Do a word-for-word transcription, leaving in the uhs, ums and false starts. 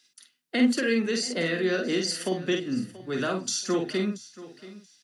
Entering this area is forbidden without stroking